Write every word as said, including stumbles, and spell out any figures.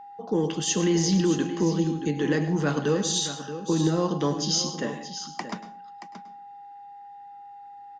Se rencontre sur les îlots de Pori et de Lagouvardos au nord d'Anticythère.